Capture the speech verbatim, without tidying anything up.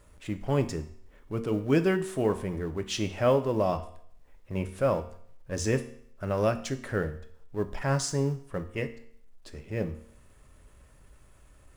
She pointed with a withered forefinger which she held aloft, and he felt as if an electric current were passing from it to him.